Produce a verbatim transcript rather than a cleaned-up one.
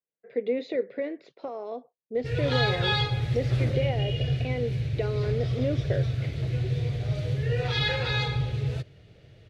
producer Prince Paul, Mister Lamb, Mister Dead, and Don Newkirk.